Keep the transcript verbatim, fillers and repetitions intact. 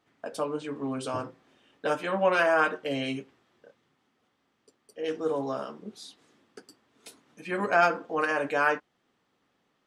that toggles your rulers on. Now, if you ever want to add a a little, um, oops, if you ever add, want to add a guide